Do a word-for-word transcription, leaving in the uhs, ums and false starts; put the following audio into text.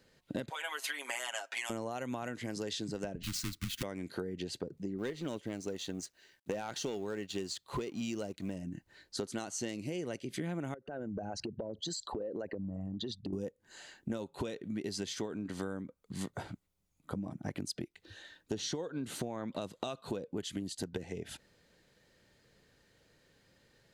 And point number three, man up. You know, in a lot of modern translations of that, it just says be strong and courageous. But the original translations, the actual wordage is quit ye like men. So it's not saying, hey, like if you're having a hard time in basketball, just quit like a man. Just do it. No, quit is the shortened verb. Ver, come on, I can speak. The shortened form of acquit, which means to behave.